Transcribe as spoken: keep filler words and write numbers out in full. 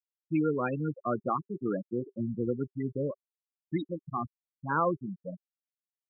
Clear aligners are doctor-directed and delivered to your door. Treatment costs thousands of dollars.